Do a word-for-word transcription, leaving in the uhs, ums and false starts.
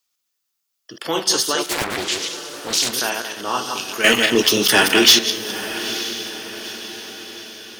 The Points of Life Foundation was in fact not a grant-making foundation.